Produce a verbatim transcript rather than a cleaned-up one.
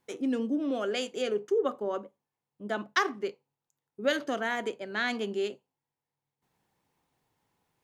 e ina ngummo leyɗele tubakoɓe ngam arde weltorade e nange nge